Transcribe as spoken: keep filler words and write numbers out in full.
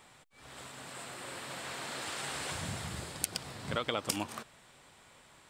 Creo que la tomó.